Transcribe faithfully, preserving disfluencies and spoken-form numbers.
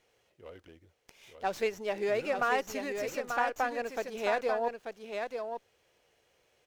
i øjeblikket. Lars Svendsen, jeg hører ikke meget tillid til centralbankerne for de her derovre.